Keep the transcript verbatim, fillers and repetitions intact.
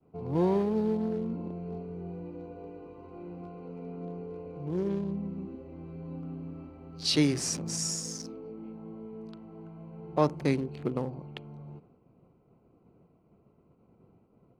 Jesus. Oh, thank you, Lord.